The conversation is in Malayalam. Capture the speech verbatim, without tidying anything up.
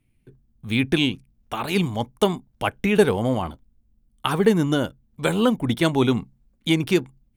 വീട്ടിൽ തറയിൽ മൊത്തം പട്ടീടെ രോമമാണ്, അവിടെ നിന്ന് വെള്ളം കുടിക്കാൻ പോലും എനിക്ക്